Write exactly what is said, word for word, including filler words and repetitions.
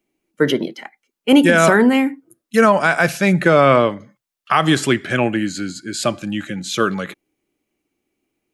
Virginia Tech. Any yeah, concern there? You know, I, I think uh, obviously penalties is is something you can certainly